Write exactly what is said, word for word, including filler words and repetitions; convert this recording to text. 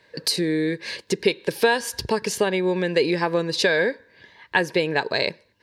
to depict the first Pakistani woman that you have on the show as being that way.